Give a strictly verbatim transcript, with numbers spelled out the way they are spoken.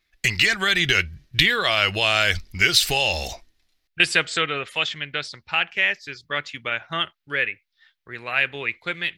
and get ready to D I Y this fall. This episode of the Flushing and Dustin podcast is brought to you by Hunt Ready. Reliable equipment